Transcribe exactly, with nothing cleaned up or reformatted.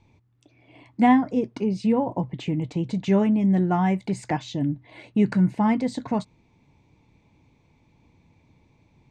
Now it is your opportunity to join in the live discussion. You can find us across